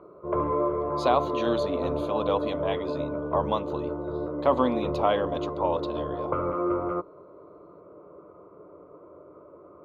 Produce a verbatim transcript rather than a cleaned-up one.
South Jersey and Philadelphia Magazine are monthly, covering the entire metropolitan area.